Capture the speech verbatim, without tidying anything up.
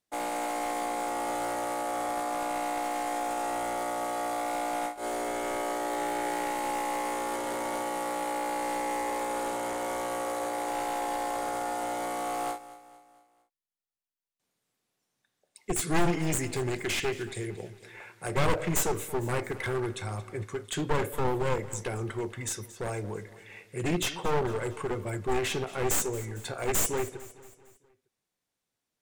It's really easy to make a shaker table. I got a piece of Formica countertop and put two by four legs down to a piece of plywood. At each corner, I put a vibration isolator to isolate the